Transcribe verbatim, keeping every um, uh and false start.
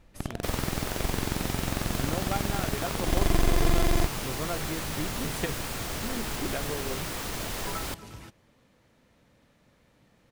Sí. No gana el automóvil, los donas diez bits.